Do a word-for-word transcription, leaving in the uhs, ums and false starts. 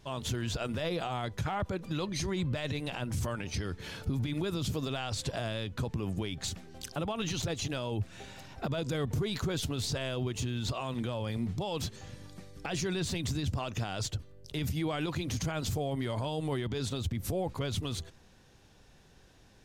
sponsors, and they are Carpet Luxury Bedding and Furniture, who've been with us for the last uh, couple of weeks. And I want to just let you know about their pre-Christmas sale, which is ongoing. But as you're listening to this podcast, if you are looking to transform your home or your business before Christmas,